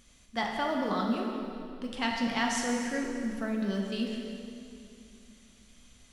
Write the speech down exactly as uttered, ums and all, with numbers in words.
That fellow belong you? The captain asked the recruit, referring to the thief.